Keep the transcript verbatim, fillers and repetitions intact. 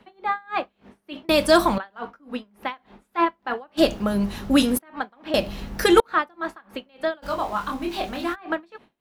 ไม่ได้ซิกเนเจอร์ของร้านเราคือวิงแซ่บแซ่บแปลว่าเผ็ดมึงวิงแซ่บมันต้องเผ็ดคือลูกค้าจะมาสั่งซิกเนเจอร์แล้วก็บอกว่าเอาไม่เผ็ดไม่ได้มันไม่ใช่